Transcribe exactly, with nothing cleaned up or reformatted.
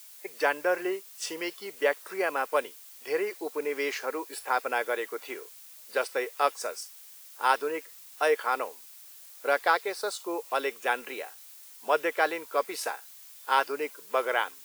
जेन्डरले छिमेकी ब्याक्ट्रियामा पनि धेरै उपनिवेशहरू स्थापना गरेको थियो, जस्तै अक्सस, आधुनिक ऐखानोम र काकेससको अलेक्जान्ड्रिया, मध्यकालीन कपिसा, आधुनिक बगराम।